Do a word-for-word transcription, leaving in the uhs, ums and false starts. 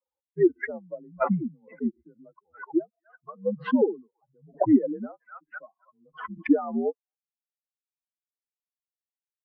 per San Valentino e per la coppia, ma non solo. Abbiamo qui Elena, che fa, la salutiamo.